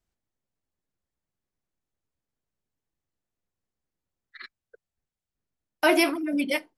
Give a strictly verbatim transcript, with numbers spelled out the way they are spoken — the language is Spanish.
Oye, pero mira.